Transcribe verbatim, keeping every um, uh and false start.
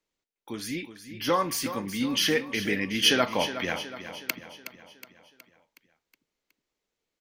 Così John si convince e benedice la coppia.